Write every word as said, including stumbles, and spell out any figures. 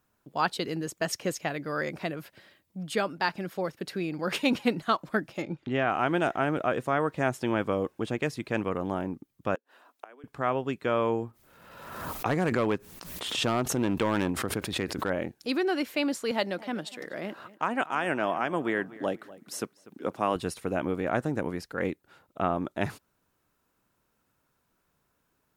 watch it in this best kiss category and kind of jump back and forth between working and not working. Yeah, I'm gonna. I'm if I were casting my vote, which I guess you can vote online, but I would probably go. I gotta go with Johnson and Dornan for Fifty Shades of Grey. Even though they famously had no chemistry, right? I don't. I don't know. I'm a weird like su- apologist for that movie. I think that movie is great. Um, and